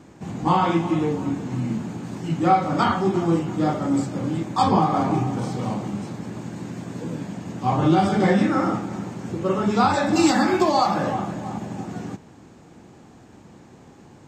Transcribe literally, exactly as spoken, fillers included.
मालिकिल यौमिद्दीन इय्याका नअबुदु व इय्याका नस्तईन अब आ रहा है सिरात। आप अल्लाह से कहिए ना कि परवरदिगार इतनी अहम दुआ है